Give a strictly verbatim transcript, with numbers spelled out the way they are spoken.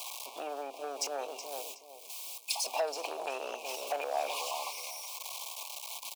You read me to me. Supposedly me, anyway.